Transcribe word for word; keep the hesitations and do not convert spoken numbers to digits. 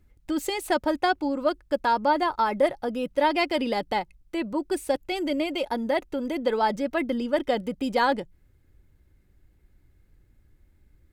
तुसें सफलतापूर्वक कताबा दा आर्डर अगेतरा गै करी लैता ऐ ते बुक सत्तें दिनें दे अंदर तुं'दे दरोआजे पर डलीवर करी दित्ती जाह्ग।